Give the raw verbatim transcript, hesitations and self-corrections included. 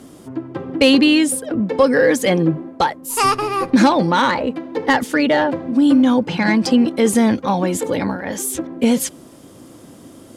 Babies, boogers, and butts. Oh my. At Frida, we know parenting isn't always glamorous. It's